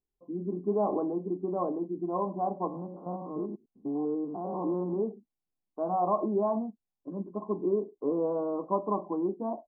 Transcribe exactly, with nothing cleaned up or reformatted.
يجري كده ولا يجري كده ولا يجري كده، هو مش عارف هو بيعمل ايه ومش عارف هو بيعمل ايه. فانا رايي يعني ان انت تاخد ايه آه، فتره كويسه